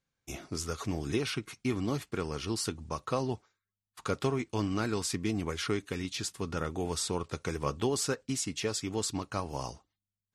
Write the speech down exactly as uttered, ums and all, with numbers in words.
Вздохнул Лешек и вновь приложился к бокалу, в который он налил себе небольшое количество дорогого сорта кальвадоса и сейчас его смаковал.